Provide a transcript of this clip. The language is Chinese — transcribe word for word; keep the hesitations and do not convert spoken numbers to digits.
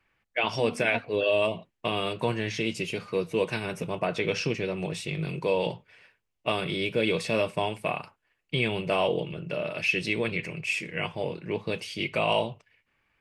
然后再和呃工程师一起去合作，看看怎么把这个数学的模型能够，嗯、以一个有效的方法应用到我们的实际问题中去，然后如何提高。